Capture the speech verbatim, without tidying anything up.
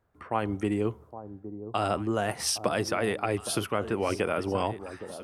Prime Video, uh, less, but I, I, I subscribe to it. Well, I get that as well.